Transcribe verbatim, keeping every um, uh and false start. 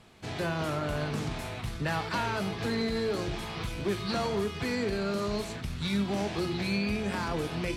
Done. Now I'm thrilled with lower bills. You won't believe how it makes